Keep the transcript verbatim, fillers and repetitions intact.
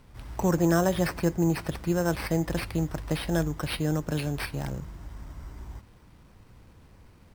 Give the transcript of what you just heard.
Coordinar la gestió administrativa dels centres que imparteixen educació no presencial.